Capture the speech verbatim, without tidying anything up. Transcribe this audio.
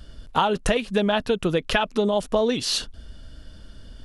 I'll take the matter to the captain of police.